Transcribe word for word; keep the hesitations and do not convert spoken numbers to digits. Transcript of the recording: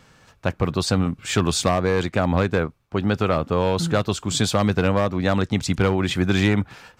tak proto jsem šel do Slávie, říkám, hejte, pojďme to dát, to, já to zkusím s vámi trénovat, udělám letní přípravu, když vydržím,